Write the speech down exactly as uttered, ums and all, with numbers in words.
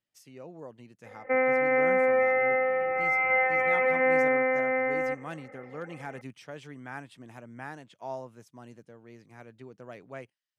C E O world needed to happen because we learned from that. We would, these these now companies that are that are raising money, they're learning how to do treasury management, how to manage all of this money that they're raising, how to do it the right way.